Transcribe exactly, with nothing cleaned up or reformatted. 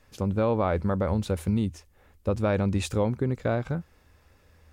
Als het wel waait, maar bij ons even niet, dat wij dan die stroom kunnen krijgen.